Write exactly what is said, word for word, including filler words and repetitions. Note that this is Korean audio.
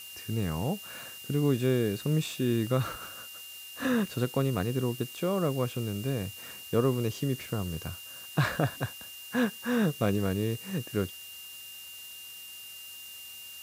드네요. 그리고 이제 선미 씨가 저작권이 많이 들어오겠죠? 라고 하셨는데 여러분의 힘이 필요합니다. 많이 많이 들어